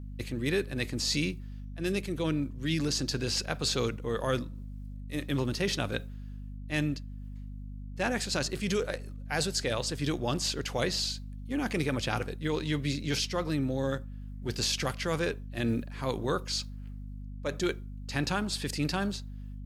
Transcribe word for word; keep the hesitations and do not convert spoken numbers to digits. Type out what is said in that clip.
they can read it and they can see, and then they can go and re-listen to this episode or our implementation of it. And that exercise, if you do it, as with scales, if you do it once or twice, you're not going to get much out of it. You'll you'll be you're struggling more with the structure of it and how it works. But do it ten times, fifteen times,